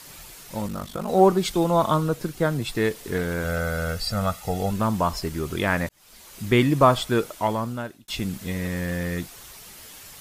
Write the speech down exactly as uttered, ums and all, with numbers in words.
Ondan sonra orada işte onu anlatırken de işte e, Sinan Akkol ondan bahsediyordu. Yani belli başlı alanlar için e,